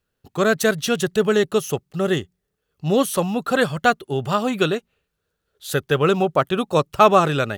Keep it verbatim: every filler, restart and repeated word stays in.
ଶଙ୍କରାଚାର୍ଯ୍ୟ ଯେତେବେଳେ ଏକ ସ୍ବପ୍ନରେ ମୋ ସମ୍ମୁଖରେ ହଠାତ ଉଭା ହୋଇଗଲେ, ସେତେବେଳେ ମୋ ପାଟିରୁ କଥା ବାହାରିଲା ନାହିଁ।